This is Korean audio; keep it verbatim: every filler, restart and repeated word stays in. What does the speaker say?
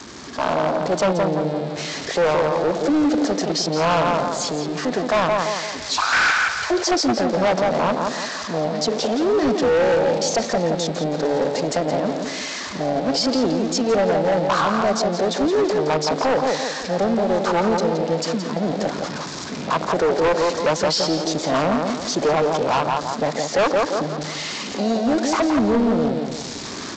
어, 대장님, 그래요. 오프닝부터 들으시면 지 후드가 쫙 펼쳐진다고 해야 되나요? 뭐 아주 개운하게 시작하는 기분도 들잖아요. 뭐 확실히 일찍 일어나면 마음가짐도 정말 달라지고 여러모로 도움이 되는 게 참 많이 있더라고요. 앞으로도 여섯 시 기상 기대할게요. 약속. 이육삼육 님.